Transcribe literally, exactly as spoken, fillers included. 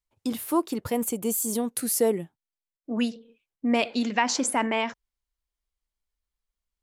Il faut qu'il prenne ses décisions tout seul. Oui, mais il va chez sa mère.